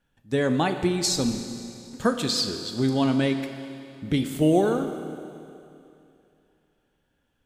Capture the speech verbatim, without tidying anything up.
There might be some purchases we want to make before